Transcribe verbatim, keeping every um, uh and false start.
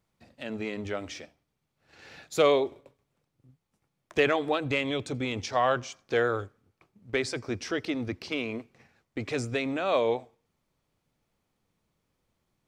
and the injunction. So they don't want Daniel to be in charge. They're basically tricking the king because they know